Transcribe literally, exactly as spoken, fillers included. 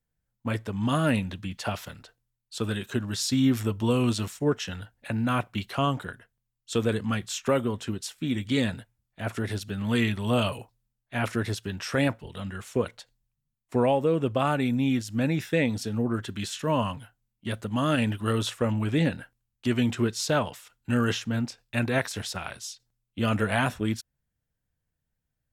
might the mind be toughened, so that it could receive the blows of fortune and not be conquered, so that it might struggle to its feet again after it has been laid low, after it has been trampled underfoot. For although the body needs many things in order to be strong, yet the mind grows from within, giving to itself nourishment and exercise. Yonder athletes